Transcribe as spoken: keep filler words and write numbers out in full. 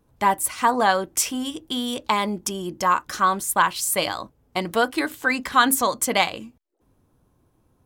That's hello, T E N D dot com slash sale. And book your free consult today.